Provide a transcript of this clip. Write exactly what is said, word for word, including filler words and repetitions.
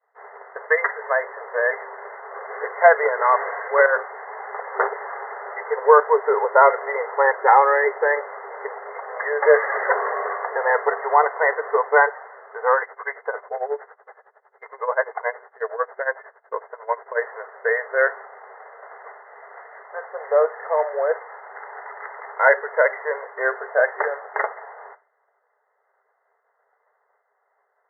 The base is nice and big. It's heavy enough where you can work with it without it being clamped down or anything. You can, you can use it. And then, but if you want to clamp it to a bench, there's already preset holes. You can go ahead and clamp it to your workbench. So it's in one place and it stays there. This one does come with eye protection, ear protection.